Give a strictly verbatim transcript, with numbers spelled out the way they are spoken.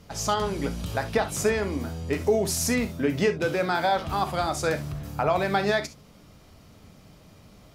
la sangle, la carte SIM et aussi le guide de démarrage en français. Alors les maniaques,